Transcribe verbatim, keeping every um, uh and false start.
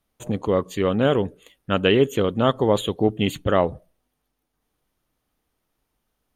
власнику-акціонеру надається однакова сукупність прав.